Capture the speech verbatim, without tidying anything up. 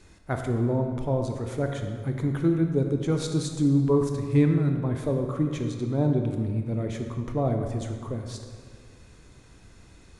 After a long pause of reflection, I concluded that the justice due both to him and my fellow creatures demanded of me that I should comply with his request.